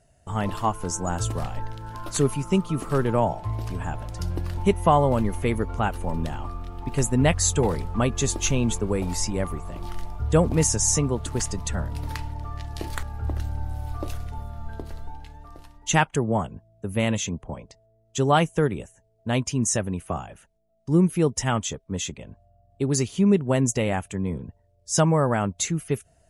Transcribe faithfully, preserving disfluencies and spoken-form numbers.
behind Hoffa's last ride. So if you think you've heard it all, you haven't. Hit follow on your favorite platform now, because the next story might just change the way you see everything. Don't miss a single twisted turn. Chapter one. The Vanishing Point. July thirtieth, nineteen seventy-five. Bloomfield Township, Michigan. It was a humid Wednesday afternoon, somewhere around two fifty